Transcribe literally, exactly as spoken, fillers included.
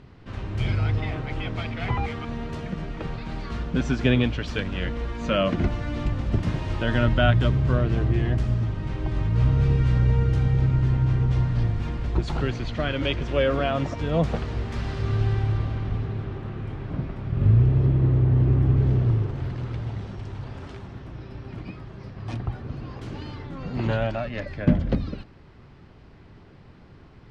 Dude, I can't, I can't find traction. This is getting interesting here. So they're gonna back up further here. Because Chris is trying to make his way around still. No, not yet, Kev.